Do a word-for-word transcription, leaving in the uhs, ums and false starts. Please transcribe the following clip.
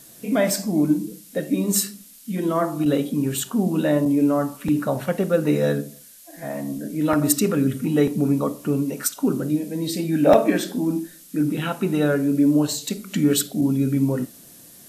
In my school, that means you'll not be liking your school and you'll not feel comfortable there and you'll not be stable. You'll feel like moving out to the next school. But you, when you say you love your school, you'll be happy there, you'll be more stick to your school, you'll be more